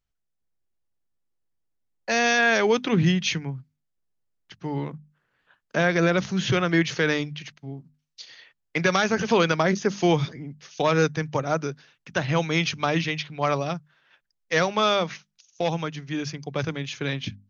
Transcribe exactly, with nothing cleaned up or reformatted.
É outro ritmo. Tipo, é, a galera funciona meio diferente. Tipo, ainda mais é o que você falou, ainda mais se você for em- fora da temporada, que tá realmente mais gente que mora lá. É uma forma de vida, assim, completamente diferente.